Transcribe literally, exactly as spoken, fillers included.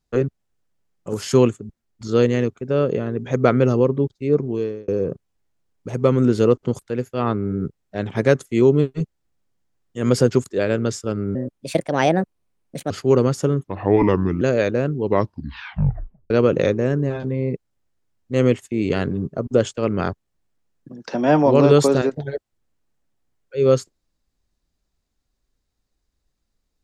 الديزاين او الشغل في الديزاين يعني وكده، يعني بحب اعملها برضو كتير، وبحب اعمل ديزاينات مختلفة عن يعني حاجات في يومي. يعني مثلا شفت اعلان مثلا لشركة معينة مش مشهورة مثلا، فاحاول اعمل لا اعلان وابعته، عجب الاعلان يعني نعمل فيه، يعني ابدا اشتغل معاه. تمام والله وبرضه يا كويس اسطى يعني في جدا. حاجات- ايوه يا اسطى.